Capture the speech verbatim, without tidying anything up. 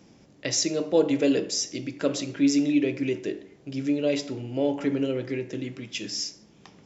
As Singapore develops it becomes increasingly regulated giving rise to more criminal regulatory breaches